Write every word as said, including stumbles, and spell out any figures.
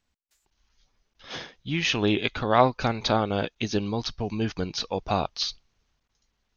Usually a chorale cantata is in multiple movements or parts.